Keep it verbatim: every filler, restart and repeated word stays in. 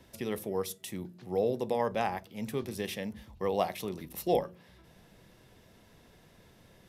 muscular force to roll the bar back into a position where it will actually leave the floor.